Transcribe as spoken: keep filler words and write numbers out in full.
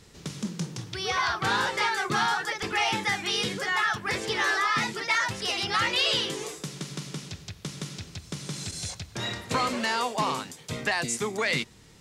We all roll down the road with the grace of ease, without risking our lives, without skidding our knees. From now on, that's the way.